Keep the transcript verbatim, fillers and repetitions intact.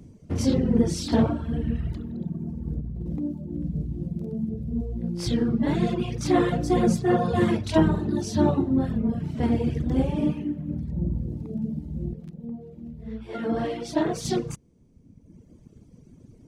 to the stars. Too many times as the light drawn us home when we're failing. It wears us to